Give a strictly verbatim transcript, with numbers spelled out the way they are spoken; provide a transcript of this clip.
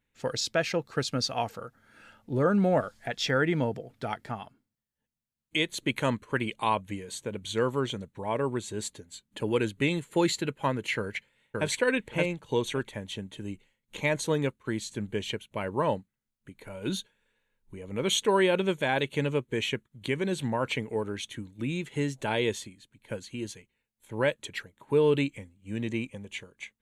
for a special Christmas offer. Learn more at charity mobile dot com. It's become pretty obvious that observers in the broader resistance to what is being foisted upon the church have started paying closer attention to the canceling of priests and bishops by Rome, because we have another story out of the Vatican of a bishop given his marching orders to leave his diocese because he is a threat to tranquility and unity in the church.